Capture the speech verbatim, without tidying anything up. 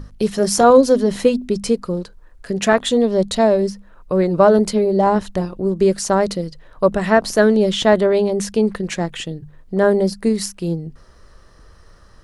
If the soles of the feet be tickled, contraction of the toes or involuntary laughter will be excited, or perhaps only a shuddering and skin contraction, known as goose skin.